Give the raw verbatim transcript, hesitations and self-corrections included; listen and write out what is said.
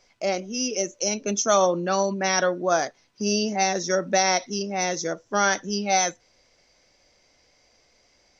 and he is in control no matter what. He has your back. He has your front. He has